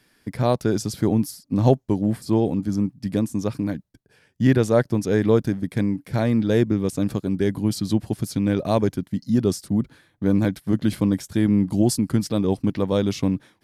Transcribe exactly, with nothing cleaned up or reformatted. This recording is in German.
Karte ist es für uns ein Hauptberuf so und wir sind die ganzen Sachen halt, jeder sagt uns, ey Leute, wir kennen kein Label, was einfach in der Größe so professionell arbeitet, wie ihr das tut. Wir werden halt wirklich von extrem großen Künstlern auch mittlerweile schon